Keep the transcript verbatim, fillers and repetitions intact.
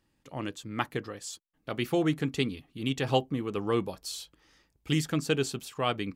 on its M A C address. Now before we continue, you need to help me with the robots. Please consider subscribing